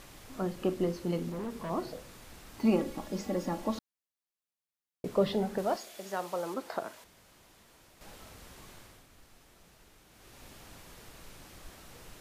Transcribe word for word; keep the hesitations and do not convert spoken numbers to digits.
और इसके प्लेस में लिख देना कॉस थ्री अल्फा। इस तरह से आपको क्वेश्चन आपके पास एग्जाम्पल नंबर थर्ड।